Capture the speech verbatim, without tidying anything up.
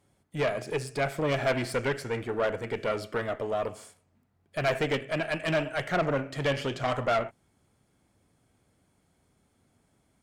Yeah, it's, it's definitely a heavy subject. So I think you're right. I think it does bring up a lot of, and I think it, and, and, and I kind of want to tangentially talk about